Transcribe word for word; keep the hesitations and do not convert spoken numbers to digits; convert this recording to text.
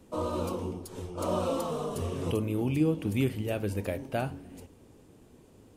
Τον Ιούλιο του δύο χιλιάδες δεκαεπτά